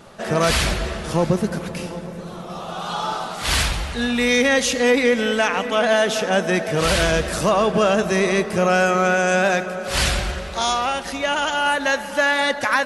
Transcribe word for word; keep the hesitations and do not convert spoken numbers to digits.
ذكرك خوب ذكرك ليش إلا عطش أذكرك خوب ذكرك آخ يا لذة